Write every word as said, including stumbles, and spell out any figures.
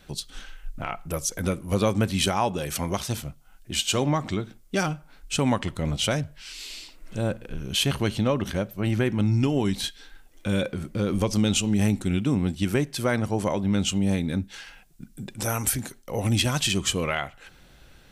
Nou, dat, en dat, wat dat met die zaal deed, van wacht even, is het zo makkelijk? Ja, zo makkelijk kan het zijn. Uh, zeg wat je nodig hebt, want je weet maar nooit uh, uh, wat de mensen om je heen kunnen doen. Want je weet te weinig over al die mensen om je heen. En daarom vind ik organisaties ook zo raar.